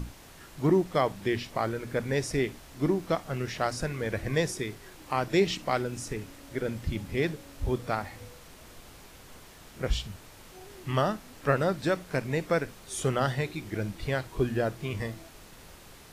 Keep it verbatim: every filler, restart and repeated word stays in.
गुरु का उपदेश पालन करने से, गुरु का अनुशासन में रहने से, आदेश पालन से ग्रंथि भेद होता है। प्रश्न, मां प्रणव जप करने पर सुना है कि ग्रंथियां खुल जाती हैं।